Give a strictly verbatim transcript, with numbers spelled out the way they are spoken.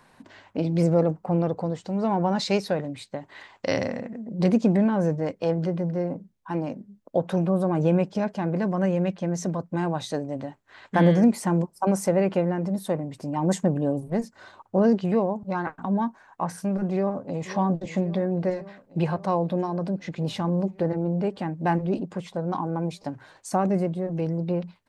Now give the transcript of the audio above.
E, Biz böyle bu konuları konuştuğumuz zaman bana şey söylemişti. E, dedi ki Birnaz dedi evde dedi hani oturduğu zaman yemek yerken bile bana yemek yemesi batmaya başladı dedi. Ben de Hmm. dedim ki sen bu sana severek evlendiğini söylemiştin. Yanlış mı biliyoruz biz? O dedi ki yok yani ama aslında diyor e, şu an düşündüğümde bir hata olduğunu anladım. Çünkü nişanlılık dönemindeyken ben diyor ipuçlarını anlamıştım. Sadece diyor belli bir